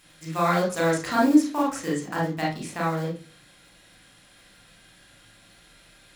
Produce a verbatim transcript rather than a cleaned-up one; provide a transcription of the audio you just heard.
Varl there's cunning foxes, added Becky sourly.